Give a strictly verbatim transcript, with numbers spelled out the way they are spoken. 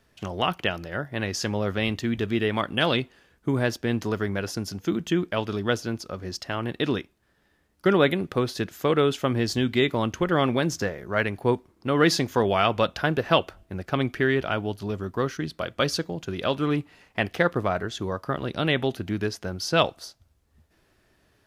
lockdown there, in a similar vein to Davide Martinelli, who has been delivering medicines and food to elderly residents of his town in Italy. Groenewegen posted photos from his new gig on Twitter on Wednesday, writing, quote, "No racing for a while, but time to help. In the coming period, I will deliver groceries by bicycle to the elderly and care providers who are currently unable to do this themselves."